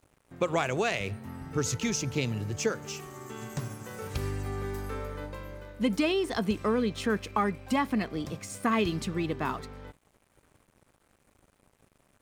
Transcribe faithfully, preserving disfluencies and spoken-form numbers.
But right away, persecution came into the church. The days of the early church are definitely exciting to read about.